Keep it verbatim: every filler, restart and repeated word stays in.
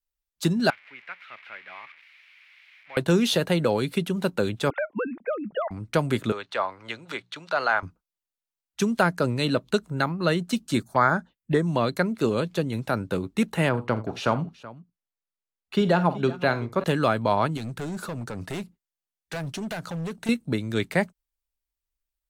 chính là quy tắc hợp thời đó. Mọi thứ sẽ thay đổi khi chúng ta tự cho phép mình cẩn trọng trong việc lựa chọn những việc chúng ta làm. Chúng ta cần ngay lập tức nắm lấy chiếc chìa khóa để mở cánh cửa cho những thành tựu tiếp theo trong cuộc sống. Khi đã học được rằng có thể loại bỏ những thứ không cần thiết, rằng chúng ta không nhất thiết bị người khác,